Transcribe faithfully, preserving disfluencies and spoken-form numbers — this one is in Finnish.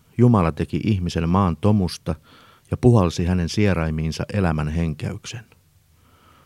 Jumala teki ihmisen maan tomusta ja puhalsi hänen sieraimiinsa elämän henkäyksen.